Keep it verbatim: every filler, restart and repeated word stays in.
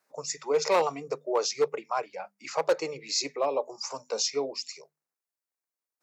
constitueix l'element de cohesió primària i fa patent i visible la confrontació hostil.